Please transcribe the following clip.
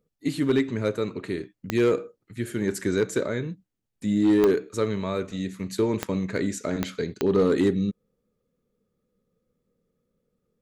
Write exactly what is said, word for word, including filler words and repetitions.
ich überlege mir halt dann, okay, wir, wir führen jetzt Gesetze ein, die, sagen wir mal, die Funktion von K Is einschränkt oder eben